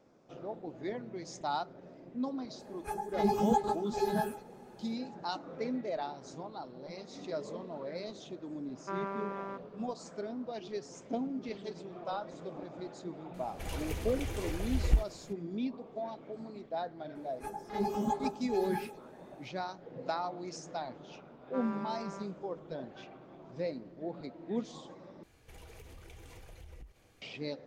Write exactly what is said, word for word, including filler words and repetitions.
do governo do estado numa estrutura robusta que atenderá a zona leste e a zona oeste do município, mostrando a gestão de resultados do prefeito Silvio Barros, um compromisso assumido com a comunidade maringaense e que hoje já dá o start. O mais importante, vem o recurso, projeto